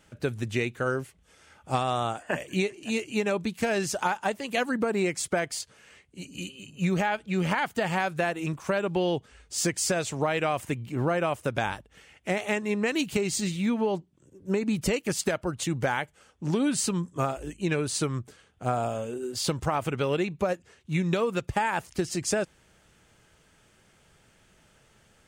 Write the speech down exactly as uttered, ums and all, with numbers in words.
of the J curve. Uh, you, you, you know, because I, I think everybody expects you have you have to have that incredible success right off the right off the bat, and, and in many cases you will maybe take a step or two back, lose some uh, you know some uh, some profitability, but you know the path to success.